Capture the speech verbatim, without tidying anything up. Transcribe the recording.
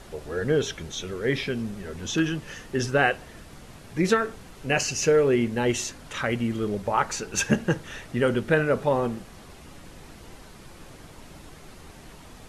awareness, consideration, you know, decision, is that these aren't necessarily nice, tidy little boxes. You know, depending upon